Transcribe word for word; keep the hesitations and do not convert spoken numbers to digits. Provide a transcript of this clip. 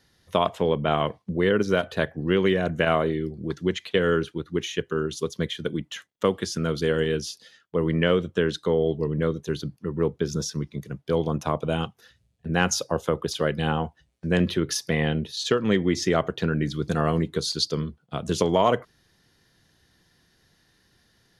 thoughtful about where does that tech really add value, with which carriers, with which shippers. Let's make sure that we t- focus in those areas where we know that there's gold, where we know that there's a, a real business, and we can kind of build on top of that. And that's our focus right now. And then to expand, certainly we see opportunities within our own ecosystem. Uh, there's a lot of